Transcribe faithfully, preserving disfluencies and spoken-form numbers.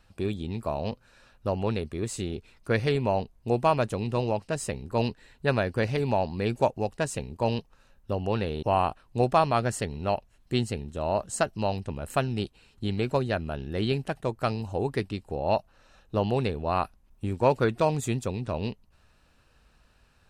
表演講。羅姆尼表示，佢希望奧巴馬總統獲得成功，因為佢希望美國獲得成功。羅姆尼話，奧巴馬嘅承諾變成咗失望同埋分裂，而美國人民理應得到更好嘅結果。羅姆尼話，如果佢當選總統，